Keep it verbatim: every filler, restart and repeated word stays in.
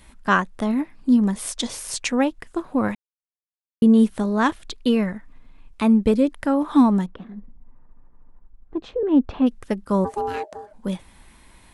Got there, you must just strike the horse beneath the left ear and bid it go home again. But you may take the golden apple with